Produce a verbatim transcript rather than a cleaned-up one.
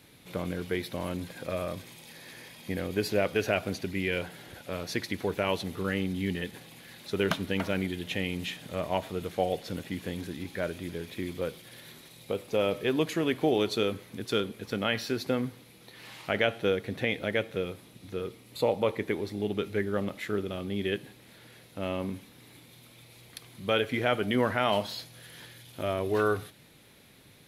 on there based on, uh, you know, this this happens to be a, a sixty-four thousand grain unit, so there's some things I needed to change uh, off of the defaults and a few things that you've got to do there too. But but uh, it looks really cool. It's a it's a it's a nice system. I got the contain I got the the salt bucket that was a little bit bigger. I'm not sure that I'll need it. Um, but if you have a newer house uh, where